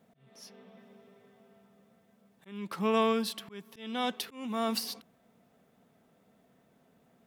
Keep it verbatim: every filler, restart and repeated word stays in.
enclosed within a tomb of stone.